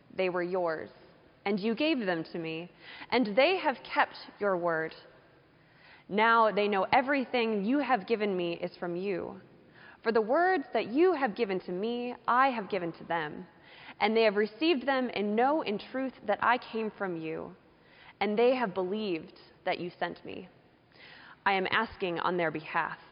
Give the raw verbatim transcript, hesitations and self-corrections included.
They were yours, and you gave them to me, and they have kept your word. Now they know everything you have given me is from you. For the words that you have given to me, I have given to them, and they have received them and know in truth that I came from you, and they have believed that you sent me. I am asking on their behalf.